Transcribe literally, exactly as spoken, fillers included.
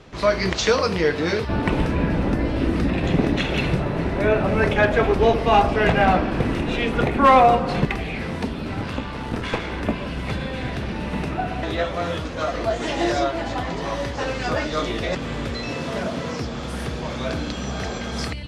Fucking chilling here, dude. I'm gonna catch up with Lil Fox right now. She's the pro.